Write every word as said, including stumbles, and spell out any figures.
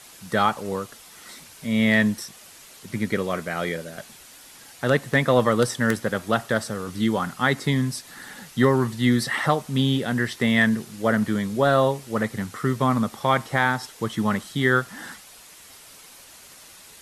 dot org, and I think you'll get a lot of value out of that. I'd like to thank all of our listeners that have left us a review on iTunes. Your reviews help me understand what I'm doing well, what I can improve on on the podcast, what you want to hear.